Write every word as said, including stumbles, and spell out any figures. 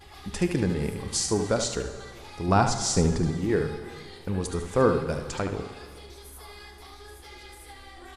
taken the name of Sylvester, the last saint in the year, and was the third of that title.